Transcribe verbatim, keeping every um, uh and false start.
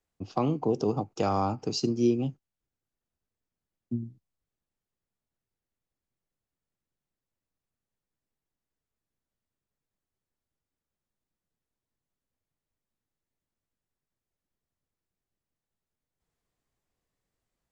Phấn của tuổi học trò, tuổi sinh viên á. Ừ.